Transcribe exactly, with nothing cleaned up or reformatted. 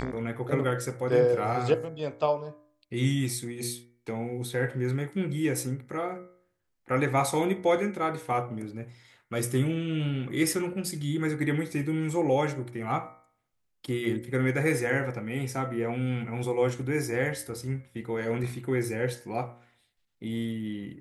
Então não é qualquer lugar que você pode É, entrar. reserva ambiental, né? Isso, isso. Então o certo mesmo é com guia, assim, para para levar só onde pode entrar de fato mesmo, né? Mas tem um. Esse eu não consegui, ir, mas eu queria muito ter ido num zoológico que tem lá, que ele fica no meio da reserva também, sabe? É um, é um zoológico do exército, assim, fica, é onde fica o exército lá. E